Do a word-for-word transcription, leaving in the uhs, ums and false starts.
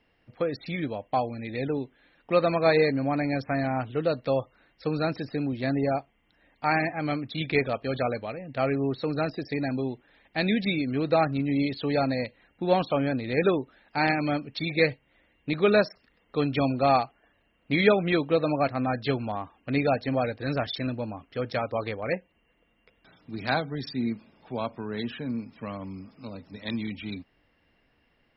အဖွဲ့အစည်းတွေပါပါဝင်နေတယ်လို့ကုလသမဂ္ဂရဲ့မြန်မာနိုင်ငံဆိုင်ရာလွတ်လပ်သောစုံစမ်းစစ်ဆေးမှုယန္တရား I I M M အကြီးအကဲကပြောကြားလိုက်ပါတယ်။ဒါတွေကိုစုံစမ်းစစ်ဆေးနိုင်ဖို့ N U G အမျိုးသားညီညွတ်ရေးအစိုးရနဲ့ပူးပေါင်းဆောင်ရွက်နေတယ်လို့ I I M M အကြီးအကဲ Nicholas Koumjian ကနယူးယောက်မြို့ကုလသမဂ္ဂဌာနချုပ်မှာမနေ့ကကျင်းပတဲ့သတင်းစာရှင်းလင်းပွဲမှာပြောကြားသွားခဲ့ပါတယ်။ We have received cooperation from like the N U G